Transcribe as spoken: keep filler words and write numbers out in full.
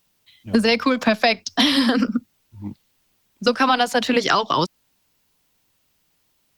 Ja. Sehr cool, perfekt. Mhm. So kann man das natürlich auch aus